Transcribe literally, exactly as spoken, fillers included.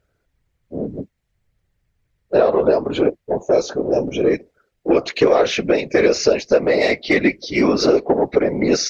Eu não lembro direito, confesso que eu não lembro direito. Outro que eu acho bem interessante também é aquele que usa como premissa